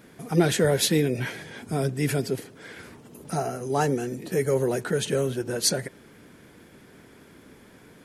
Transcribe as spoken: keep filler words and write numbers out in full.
I'm not sure I've seen a defensive uh, lineman take over like Chris Jones did that second.